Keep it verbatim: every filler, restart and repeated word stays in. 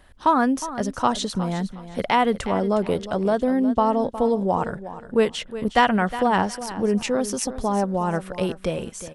Hans, as a cautious man, had added to our luggage a leathern bottle full of water, which, with that in our flasks, would ensure us a supply of water for eight days.